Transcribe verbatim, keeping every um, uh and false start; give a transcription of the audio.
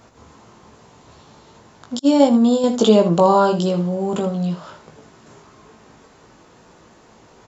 геометрия баги в уровнях